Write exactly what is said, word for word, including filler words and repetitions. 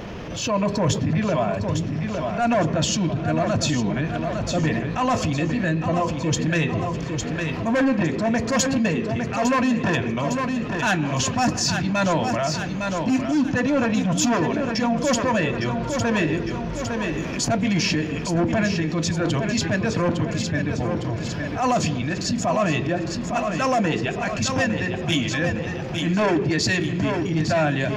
sono costi rilevanti da nord a sud della nazione, va bene, alla fine diventano costi medi. Ma voglio dire, come costi medi al loro interno hanno spazi di manovra di ulteriore riduzione, cioè un costo medio prevede, stabilisce o prende in considerazione chi spende troppo e chi spende poco. Alla fine si fa la media, dalla media a chi spende bene, e noi di esempi in Italia